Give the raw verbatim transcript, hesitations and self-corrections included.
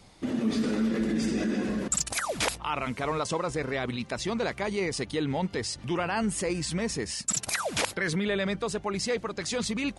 Arrancaron las obras de rehabilitación de la calle Ezequiel Montes. Durarán seis meses. Tres mil elementos de policía y protección civil